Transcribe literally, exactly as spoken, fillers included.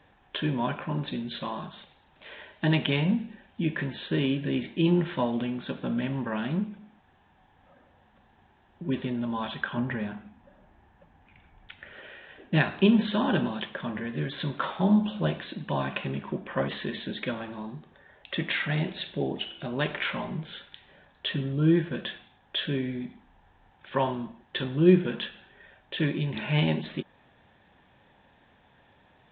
two microns in size. And again, you can see these infoldings of the membrane within the mitochondria. Now, inside a mitochondria, there are some complex biochemical processes going on to transport electrons to move it to from to move it to enhance the